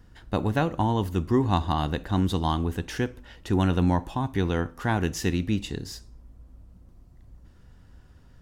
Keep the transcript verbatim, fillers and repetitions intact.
but without all of the brouhaha that comes along with a trip to one of the more popular, crowded city beaches.